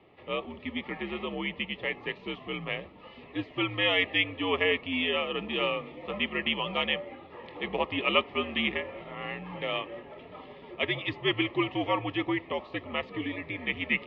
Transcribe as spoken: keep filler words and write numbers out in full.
उनकी भी क्रिटिसिज्म हुई थी कि शायद सेक्सिस्ट फिल्म है। इस फिल्म में आई थिंक जो है कि संदीप रेड्डी वांगा ने एक बहुत ही अलग फिल्म दी है एंड आई थिंक इसमें बिल्कुल सो फार मुझे कोई टॉक्सिक मैस्कुलिनिटी नहीं दिखी।